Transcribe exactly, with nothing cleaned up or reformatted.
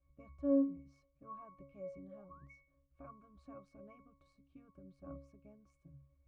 The attorneys who had the case in hands found themselves unable to secure themselves against them.